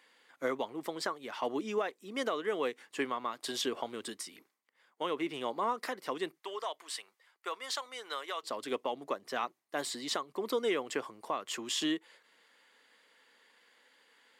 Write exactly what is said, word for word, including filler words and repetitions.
而网络风向也毫不意外，一面倒的认为这位妈妈真是荒谬至极。网友批评哦，妈妈开的条件多到不行，表面上面呢要找这个保姆管家，但实际上工作内容却横跨了厨师、